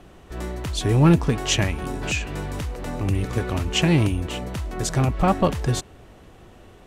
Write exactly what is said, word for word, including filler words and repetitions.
So you want to click change. And when you click on change, it's going to pop up this